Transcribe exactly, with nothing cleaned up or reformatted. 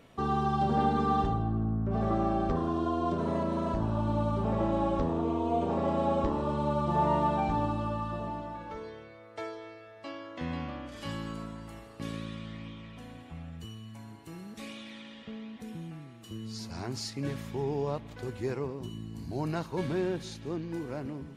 Σαν σύννεφο απ' τον καιρό, μόναχο μες στον ουρανό,